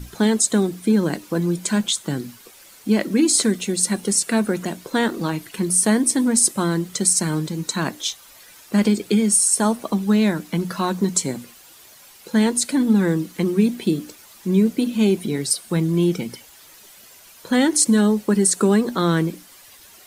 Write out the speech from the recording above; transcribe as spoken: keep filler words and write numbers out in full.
Plants don't feel it when we touch them. Yet researchers have discovered that plant life can sense and respond to sound and touch, that it is self-aware and cognitive. Plants can learn and repeat new behaviors when needed. Plants know what is going on